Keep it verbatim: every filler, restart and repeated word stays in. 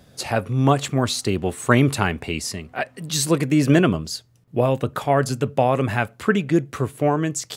to have much more stable frame time pacing. I, just look at these minimums. While the cards at the bottom have pretty good performance,